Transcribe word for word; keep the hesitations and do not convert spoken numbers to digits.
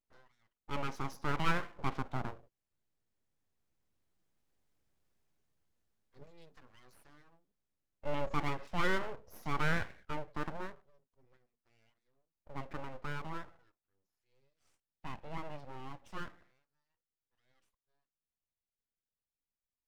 en esa historia de futuro. La intervención será en torno del comentario que hoy mismo hecho